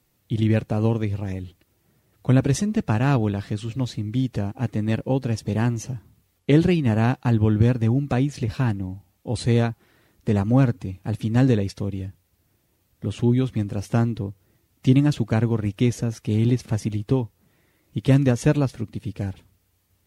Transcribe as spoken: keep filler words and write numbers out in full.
y libertador de Israel. Con la presente parábola Jesús nos invita a tener otra esperanza. Él reinará al volver de un país lejano, o sea, de la muerte, al final de la historia. Los suyos, mientras tanto, tienen a su cargo riquezas que Él les facilitó y que han de hacerlas fructificar.